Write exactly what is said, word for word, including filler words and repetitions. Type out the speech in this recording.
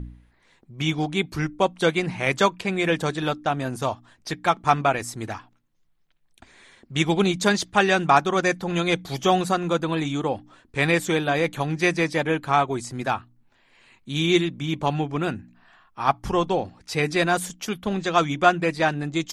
미국이 불법적인 해적 행위를 저질렀다면서 즉각 반발했습니다. 미국은 이천십팔 년 마두로 대통령의 부정선거 등을 이유로 베네수엘라에 경제 제재를 가하고 있습니다. 이 일 미 법무부는 앞으로도 제재나 수출 통제가 위반되지 않는지